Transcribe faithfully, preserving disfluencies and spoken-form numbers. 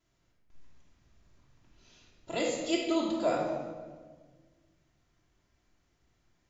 проститутка